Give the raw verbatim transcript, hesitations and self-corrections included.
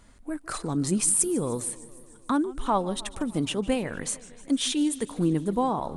We're clumsy seals, unpolished provincial bears, and she's the queen of the ball.